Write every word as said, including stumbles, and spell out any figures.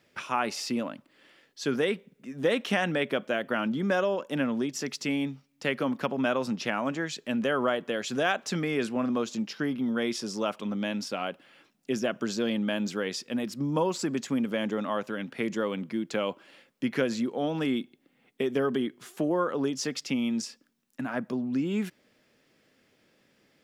high ceiling. So they they can make up that ground. You medal in an Elite sixteen, take home a couple medals in Challengers, and they're right there. So that, to me, is one of the most intriguing races left on the men's side, is that Brazilian men's race. And it's mostly between Evandro and Arthur and Pedro and Guto, because you only it, there will be four Elite sixteens, and I believe